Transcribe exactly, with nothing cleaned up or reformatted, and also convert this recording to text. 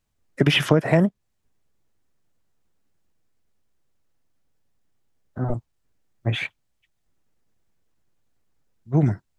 تحبش الفواتح يعني؟ اه. ماشي. روما.